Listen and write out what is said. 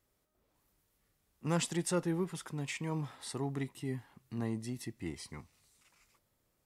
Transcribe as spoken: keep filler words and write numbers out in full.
Наш тридцатый выпуск начнем с рубрики «Найдите песню».